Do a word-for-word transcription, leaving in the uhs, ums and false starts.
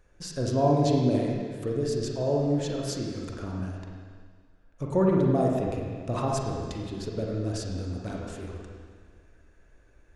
as long as you may, for this is all you shall see of the combat. According to my thinking, the hospital teaches a better lesson than the battlefield.